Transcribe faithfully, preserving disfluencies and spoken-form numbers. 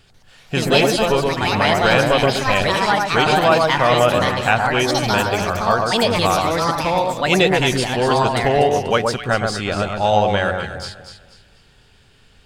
His latest book, My Grandmother's Panic, Racialized Trauma and the Pathways to Mending Our Hearts and Lives. In it, he explores the toll of white supremacy on all Americans.